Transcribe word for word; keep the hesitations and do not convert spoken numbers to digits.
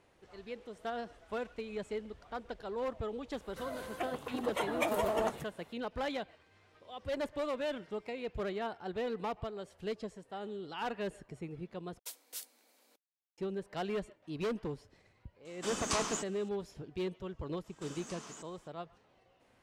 El viento está fuerte y haciendo tanta calor, pero muchas personas están aquí manteniendo sus flechas aquí en la playa. Apenas puedo ver lo que hay por allá. Al ver el mapa, las flechas están largas, que significa más condiciones cálidas y vientos. En esta parte tenemos el viento, el pronóstico indica que todo estará